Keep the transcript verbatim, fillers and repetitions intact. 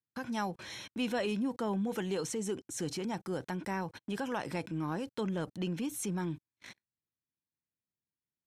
khác nhau. Vì vậy, nhu cầu mua vật liệu xây dựng, sửa chữa nhà cửa tăng cao như các loại gạch, ngói, tôn lợp, đinh vít, xi măng.